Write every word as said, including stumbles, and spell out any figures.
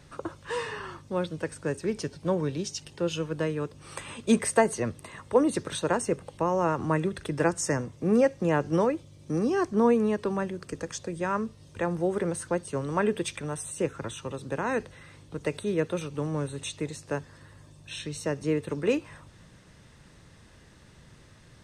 Можно так сказать. Видите, тут новые листики тоже выдает. И, кстати, помните, в прошлый раз я покупала малютки драцен. Нет ни одной, ни одной нету малютки. Так что я прям вовремя схватила. Но малюточки у нас все хорошо разбирают. Вот такие я тоже думаю за четыреста шестьдесят девять рублей.